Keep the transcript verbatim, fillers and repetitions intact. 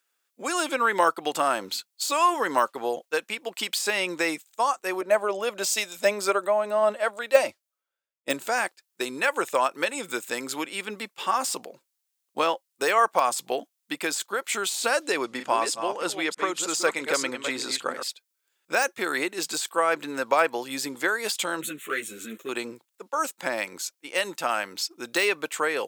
We live in remarkable times. So remarkable that people keep saying they thought they would never live to see the things that are going on every day. In fact, they never thought many of the things would even be possible. Well, they are possible because Scripture said they would be possible as we approach the second coming of Jesus Christ. That period is described in the Bible using various terms and phrases, including the birth pangs, the end times, the day of betrayal,